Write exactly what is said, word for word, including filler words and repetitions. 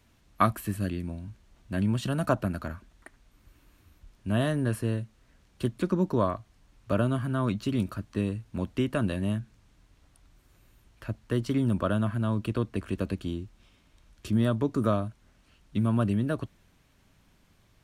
アクセサリーも何も知らなかったんだから。悩んだせい、結局僕はバラの花を一輪買って持っていたんだよね。たった一輪のバラの花を受け取ってくれたとき、君は僕が今まで見たこと